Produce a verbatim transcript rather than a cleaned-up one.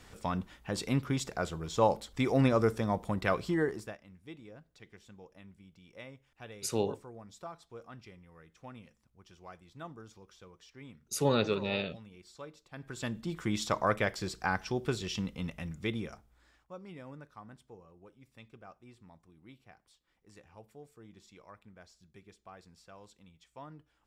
The fund has increased as a result. The only other thing I'll point out here is that NVIDIA, ticker symbol N V D A, had a four for one stock split on January twentieth, which is why these numbers look so extreme. Overall, only a slight ten percent decrease to ArcX's actual position in NVIDIA. Let me know in the comments below what you think about these monthly recaps. Is it helpful for you to see ARK Invest's biggest buys and sells in each fund,